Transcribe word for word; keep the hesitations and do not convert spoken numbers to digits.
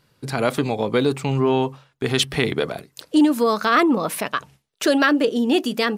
طرف مقابلتون رو بهش پی ببرید. اینو واقعا موافقم، چون من به اینه دیدم